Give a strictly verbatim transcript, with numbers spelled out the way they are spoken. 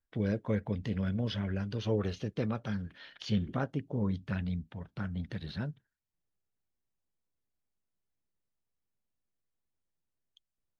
puede que continuemos hablando sobre este tema tan simpático y tan importante, interesante.